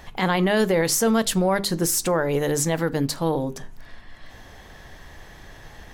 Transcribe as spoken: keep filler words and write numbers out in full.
And I know there is so much more to the story that has never been told.